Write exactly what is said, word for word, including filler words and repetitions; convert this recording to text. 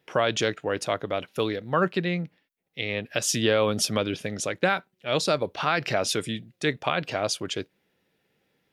project where I talk about affiliate marketing and S E O and some other things like that. I also have a podcast. So if you dig podcasts, which I